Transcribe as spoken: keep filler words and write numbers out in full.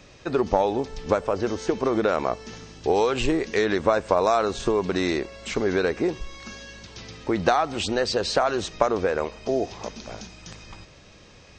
Pedro Paulo vai fazer o seu programa. Hoje ele vai falar sobre, deixa eu me ver aqui, cuidados necessários para o verão. Oh, rapaz.